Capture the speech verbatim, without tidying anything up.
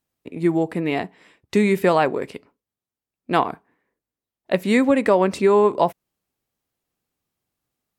You walk in there. Do you feel like working? No. If you were to go into your office